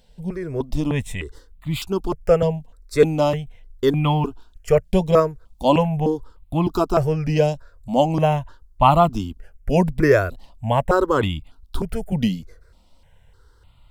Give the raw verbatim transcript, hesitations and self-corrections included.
গুলির মধ্যে রয়েছে কৃষ্ণপত্তনম, চেন্নাই, এন্নোর, চট্টগ্রাম, কলম্বো, কলকাতা হলদিয়া, মংলা, পারাদ্বীপ, পোর্ট ব্লেয়ার, মাতারবাড়ি, থুথুকুডি,